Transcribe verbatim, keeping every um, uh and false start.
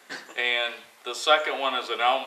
And the second one is an elm